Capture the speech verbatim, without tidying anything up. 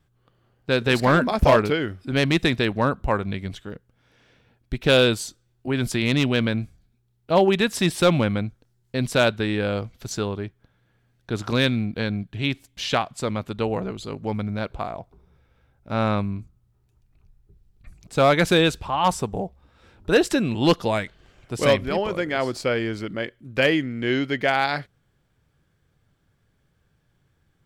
That they That's weren't kind of part of too. It made me think they weren't part of Negan's group because we didn't see any women. Oh, we did see some women inside the uh, facility because Glenn and Heath shot some at the door. There was a woman in that pile. Um. So I guess it is possible, but they just didn't look like the well, same. Well, the only thing I would say is that may, they knew the guy.